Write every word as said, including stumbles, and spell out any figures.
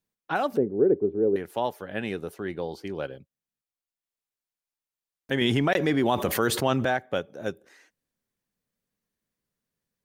I don't think Riddick was really at fault for any of the three goals he let in. I mean, he might maybe want the first one back, but uh,